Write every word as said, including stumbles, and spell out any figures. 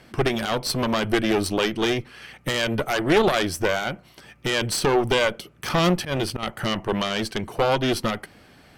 putting out some of my videos lately, and I realized that, and so that content is not compromised and quality is not